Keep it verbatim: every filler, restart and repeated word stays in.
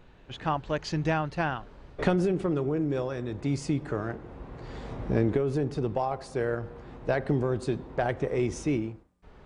complex in downtown. Comes in from the windmill in a D C current and goes into the box there. That converts it back to A C.